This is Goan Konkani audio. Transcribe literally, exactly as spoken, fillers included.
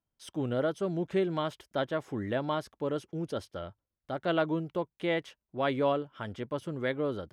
स्कूनराचो मुखेल मास्ट ताच्या फुडल्या मास्ट परस उंच आसता, ताका लागून तो कॅच वा यॉल हांचेपसून वेगळो जाता.